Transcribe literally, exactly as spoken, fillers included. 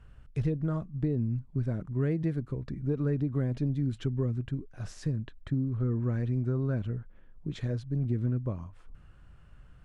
It had not been without great difficulty that Lady Grant induced her brother to assent to her writing the letter which has been given above.